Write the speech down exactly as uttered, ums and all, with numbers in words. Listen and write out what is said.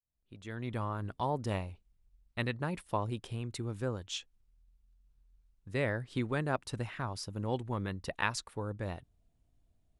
He journeyed on all day, and at nightfall he came to a village. There he went up to the house of an old woman to ask for a bed.